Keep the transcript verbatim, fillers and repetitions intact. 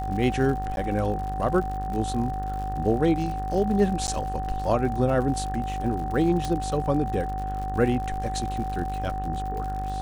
Major Paganel Robert Wilson Mulrady Albany himself applauded Glenarvan's speech and ranged himself on the deck, ready to execute their captain's orders.